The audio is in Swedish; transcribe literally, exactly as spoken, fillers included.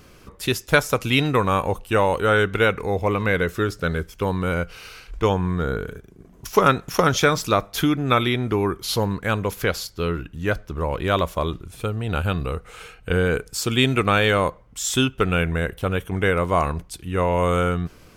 testat lindorna och jag, jag är beredd att hålla med dig fullständigt. De, de skön, skön känsla, tunna lindor som ändå fäster jättebra, i alla fall för mina händer. Så lindorna är jag supernöjd med, kan rekommendera varmt. Jag